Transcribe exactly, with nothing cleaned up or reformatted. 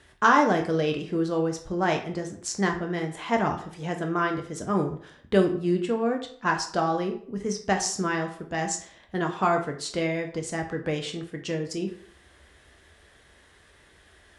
I like a lady who is always polite and doesn't snap a man's head off if he has a mind of his own. Don't you, George? Asked Dolly, with his best smile for Bess and a Harvard stare of disapprobation for Josie.